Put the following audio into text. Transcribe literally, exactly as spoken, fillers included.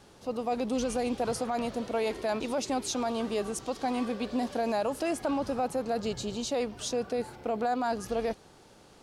Pod uwagę duże zainteresowanie tym projektem i właśnie otrzymaniem wiedzy, spotkaniem wybitnych trenerów. To jest ta motywacja dla dzieci. Dzisiaj przy tych problemach zdrowia